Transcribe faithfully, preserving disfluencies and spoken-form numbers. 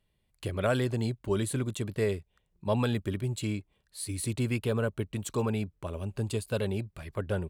Camera లేదని పోలీసులకు చెబితే మమ్మల్ని పిలిపించి సీసీటీవీ కెమెరా పెట్టించుకోమని బలవంతం చేస్తారని భయపడ్డాను.